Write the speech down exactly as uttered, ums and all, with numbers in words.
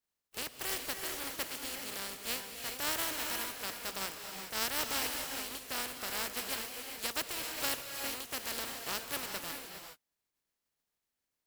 April चतुर्विंशतिः दिनाङ्के सतारा नगरं प्राप्तवान्। ताराबाई सैनिकान् पराजयन् यवतेश्वर सैनिकदलम् आक्रमितवान्।